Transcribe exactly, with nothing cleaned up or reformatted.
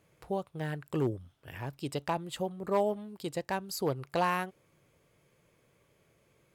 พวกงานกลุ่มนะครับกิจกรรมชมรมกิจกรรมส่วนกลาง